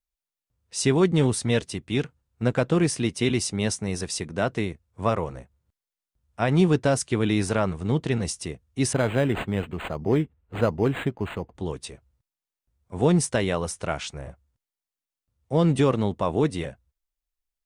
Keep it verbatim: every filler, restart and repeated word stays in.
Сегодня у смерти пир, на который слетелись местные завсегдатые, вороны. Они вытаскивали из ран внутренности и сражались между собой за больший кусок плоти. Вонь стояла страшная. Он дернул поводья,